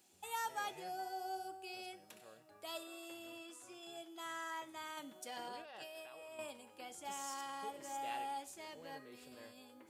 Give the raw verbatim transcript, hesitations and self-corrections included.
Animation there.